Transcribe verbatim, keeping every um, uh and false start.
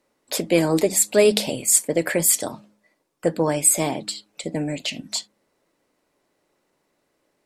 "To build a display case for the crystal," the boy said to the merchant.